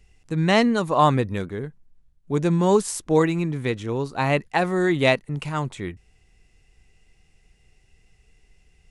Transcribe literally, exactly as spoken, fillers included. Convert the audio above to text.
The men of Ahmednagar were the most sporting individuals I had ever yet encountered.